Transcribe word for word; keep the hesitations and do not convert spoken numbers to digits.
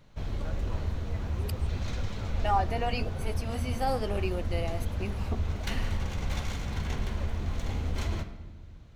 No, te lo ric- se ci fossi stato te lo ricorderesti.